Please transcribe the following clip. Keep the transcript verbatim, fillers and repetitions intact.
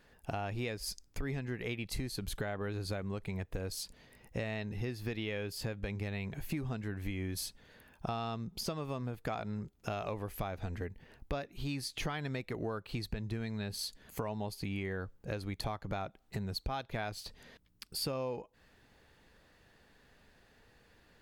Uh, he has three hundred eighty-two subscribers as I'm looking at this, and his videos have been getting a few hundred views. Um, some of them have gotten uh, over five hundred, but he's trying to make it work. He's been doing this for almost a year, as we talk about in this podcast. So